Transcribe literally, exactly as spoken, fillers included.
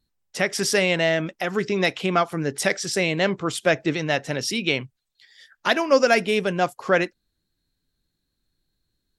Texas A and M, everything that came out from the Texas A and M perspective in that Tennessee game, I don't know that I gave enough credit